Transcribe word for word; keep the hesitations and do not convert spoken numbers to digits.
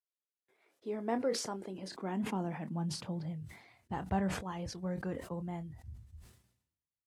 He remembered something his grandfather had once told him, that butterflies were good omen.